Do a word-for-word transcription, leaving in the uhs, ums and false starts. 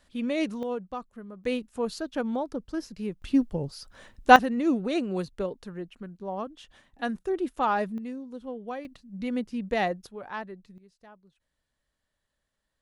He made Lord Buckram a bait for such a multiplicity of pupils that a new wing was built to Richmond Lodge, and thirty-five new little white dimity beds were added to the establishment.